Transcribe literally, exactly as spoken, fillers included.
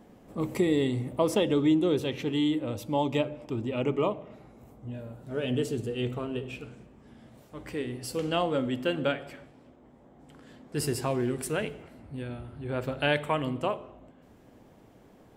Okay, outside the window is actually a small gap to the other block. Yeah, alright, and this is the aircon ledge. Okay, so now when we turn back, this is how it looks like. Yeah, you have an aircon on top.